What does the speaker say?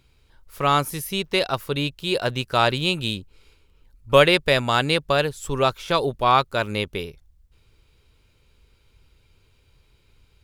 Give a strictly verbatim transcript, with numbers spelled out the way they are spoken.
फ्रांसीसी ते अफ्रीकी अधिकारियें गी बड़े पैमाने पर सुरक्षा उपाऽ करने पे।